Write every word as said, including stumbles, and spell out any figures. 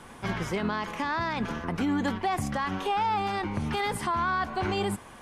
Cause they're my kind, I do the best I can, and it's hard for me to